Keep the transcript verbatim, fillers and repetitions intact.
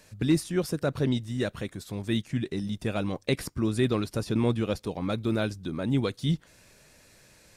Blessure cet après-midi après que son véhicule ait littéralement explosé dans le stationnement du restaurant McDonald's de Maniwaki.